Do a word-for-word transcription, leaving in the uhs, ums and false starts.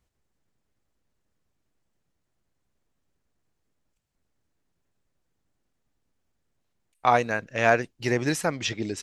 Aynen. Eğer girebilirsen bir şekilde